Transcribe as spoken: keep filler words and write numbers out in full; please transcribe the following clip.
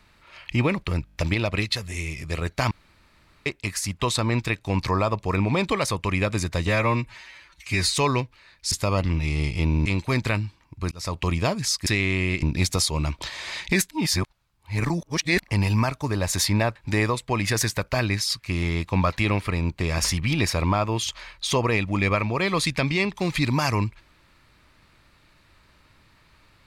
Y bueno, t- también la brecha de, de Retama, exitosamente controlado por el momento. Las autoridades detallaron que solo se estaban eh, en, encuentran pues las autoridades que se, en esta zona. Este inicio en el marco del asesinato de dos policías estatales que combatieron frente a civiles armados sobre el Boulevard Morelos, y también confirmaron